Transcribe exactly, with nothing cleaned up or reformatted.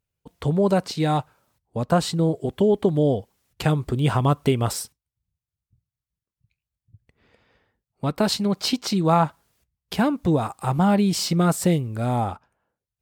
友達や私の弟もキャンプにハマっています。私の父はキャンプはあまりしませんが、